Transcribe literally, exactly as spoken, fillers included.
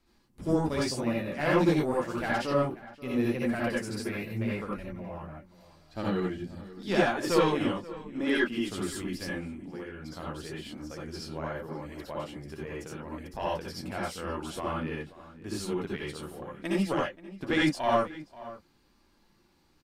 poor place to land it. I don't think it worked for Castro in the, in the context of this debate. It may hurt him in the long run. Tommy, what did you think? Yeah, so, you know, Mayor Pete sort of sweeps in later in this conversation. It's like, this is why everyone hates watching these debates, everyone hates politics, and Castro responded, this is what debates are for. And he's right. Debates are